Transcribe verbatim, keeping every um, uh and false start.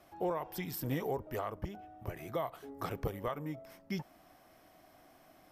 और आपसी स्नेह और प्यार भी बढ़ेगा। घर परिवार में की